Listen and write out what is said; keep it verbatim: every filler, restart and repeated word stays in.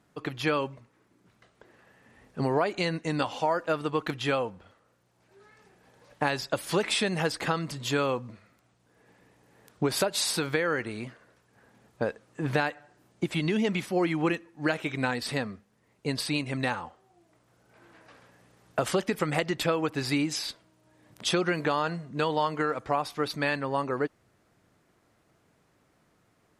Book of Job. And we're right in, in the heart of the book of Job. As affliction has come to Job with such severity uh, that if you knew him before, you wouldn't recognize him in seeing him now. Afflicted from head to toe with disease, children gone, no longer a prosperous man, no longer rich.